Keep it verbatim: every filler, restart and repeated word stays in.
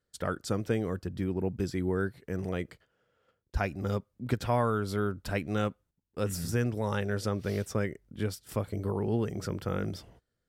start something or to do a little busy work and like tighten up guitars or tighten up a mm-hmm. Zend line or something. It's like just fucking grueling sometimes.